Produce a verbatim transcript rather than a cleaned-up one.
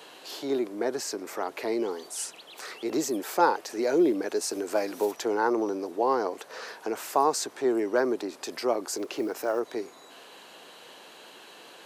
healing medicine for our canines. It is in fact the only medicine available to an animal in the wild and a far superior remedy to drugs and chemotherapy.